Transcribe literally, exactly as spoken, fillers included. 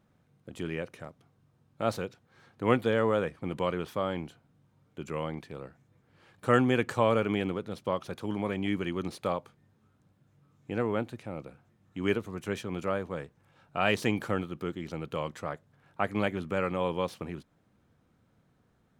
A Juliet cap. That's it. They weren't there, were they, when the body was found? The drawing tailor. Kern made a cod out of me in the witness box. I told him what I knew, but he wouldn't stop. You never went to Canada. You waited for Patricia on the driveway. I seen Kern at the bookies and the dog track, acting like he was better than all of us when he was